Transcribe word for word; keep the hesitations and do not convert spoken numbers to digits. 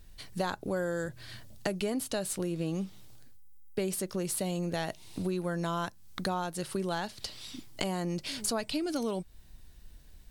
that were against us leaving, basically saying that we were not God's if we left. And so I came with a little